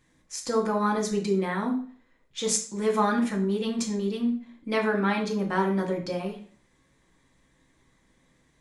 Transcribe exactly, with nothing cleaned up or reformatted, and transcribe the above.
Still go on as we do now? Just live on from meeting to meeting, never minding about another day?